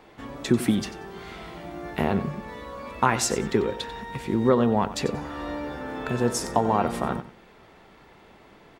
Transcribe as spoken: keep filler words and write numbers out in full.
two feet. And I say do it if you really want to, because it's a lot of fun.